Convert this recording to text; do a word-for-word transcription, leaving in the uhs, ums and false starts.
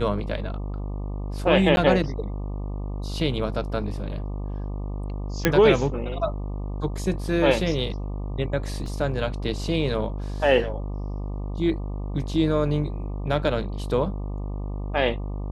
よみたいな、そういう流れでシェイに渡ったんですよね。すごいですね。だから僕は直接シェイに連絡したんじゃなくて、シェイの、はい、うちの人中の人、はい